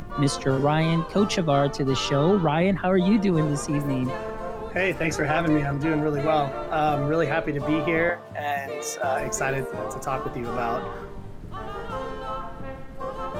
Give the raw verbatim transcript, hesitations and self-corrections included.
Mister Ryan Kochevar to the show. Ryan, how are you doing this evening? Hey, thanks for having me. I'm doing really well. I'm really happy to be here and uh, excited to talk with you about